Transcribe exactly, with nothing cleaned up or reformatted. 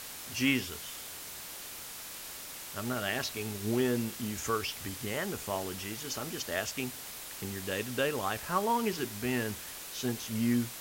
Jesus. I'm not asking when you first began to follow Jesus. I'm just asking in your day-to-day life, how long has it been since you